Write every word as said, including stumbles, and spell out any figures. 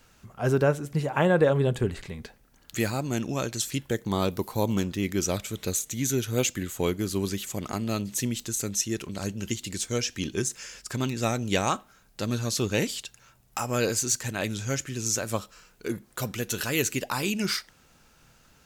Also das ist nicht einer, der irgendwie natürlich klingt. Wir haben ein uraltes Feedback mal bekommen, in dem gesagt wird, dass diese Hörspielfolge so sich von anderen ziemlich distanziert und halt ein richtiges Hörspiel ist. Jetzt kann man nicht sagen, ja, damit hast du recht, aber es ist kein eigenes Hörspiel, das ist einfach äh, komplette Reihe. Es geht eine Stunde.